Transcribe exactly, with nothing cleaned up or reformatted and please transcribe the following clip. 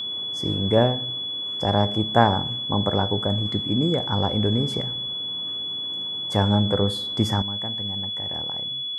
Sehingga cara kita memperlakukan hidup ini ya ala Indonesia. Jangan terus disamakan dengan negara lain.